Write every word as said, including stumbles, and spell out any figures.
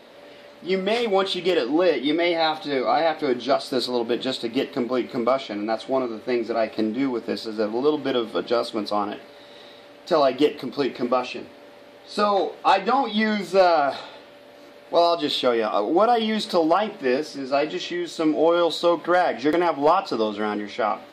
You may, once you get it lit, you may have to, I have to adjust this a little bit just to get complete combustion, and that's one of the things that I can do with this, is a little bit of adjustments on it till I get complete combustion. So I don't use, uh, well, I'll just show you. What I use to light this is I just use some oil-soaked rags. You're going to have lots of those around your shop.